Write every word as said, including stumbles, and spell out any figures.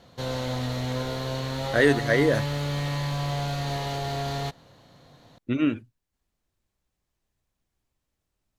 ايوه دي حقيقة. امم.